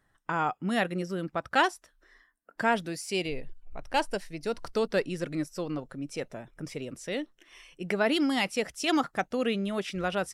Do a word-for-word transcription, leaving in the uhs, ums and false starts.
А мы организуем подкаст. Каждую серию подкастов ведет кто-то из организационного комитета конференции. И говорим мы о тех темах, которые не очень ложатся